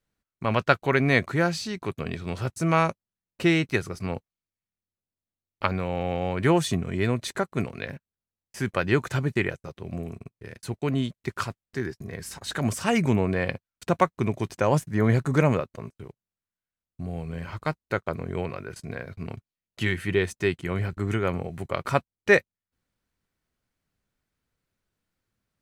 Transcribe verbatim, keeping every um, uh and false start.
まあ、またこれね、悔しいことにその薩摩系ってやつがその、あの、両親の家の近くのね、スーパーでよく食べてるやつだと思うんで、そこに行って買ってですね、さしかも最後のね、にパック残ってて合わせて よんひゃくグラム だったんですよ。もうね、測ったかのようなですね、その牛フィレステーキ よんひゃくグラム を僕は買って